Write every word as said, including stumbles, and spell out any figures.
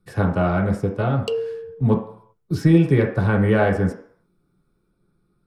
häntä äänestetään, mutta silti, että hän jäi sen